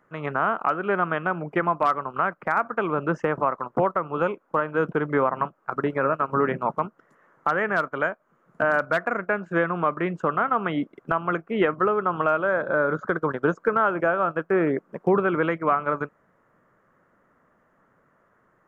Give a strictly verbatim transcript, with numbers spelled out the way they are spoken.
பண்ணீங்கன்னா அதில் நம்ம என்ன முக்கியமாக பார்க்கணும்னா கேபிட்டல் வந்து சேஃபாக இருக்கணும். போட்ட முதல் குறைந்தது திரும்பி வரணும் அப்படிங்கிறத நம்மளுடைய நோக்கம். அதே நேரத்தில் பெட்டர் ரிட்டர்ன்ஸ் வேணும் அப்படின்னு சொன்னால் நம்ம நம்மளுக்கு எவ்வளவு நம்மளால் ரிஸ்க் எடுக்க முடியும். ரிஸ்க்குன்னா அதுக்காக வந்துட்டு கூடுதல் விலைக்கு வாங்குறது